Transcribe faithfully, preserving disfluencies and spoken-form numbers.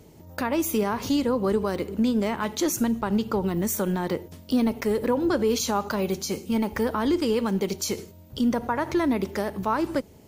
கடைசியா ஹீரோ வருவாரு, நீங்க அட்ஜஸ்ட்மெண்ட் பண்ணிக்கோங்கன்னு சொன்னாரு. எனக்கு ரொம்பவே ஷாக் ஆயிடுச்சு, எனக்கு அழுகையே வந்துடுச்சு. இந்த படத்துல நடிக்க வாய்ப்பு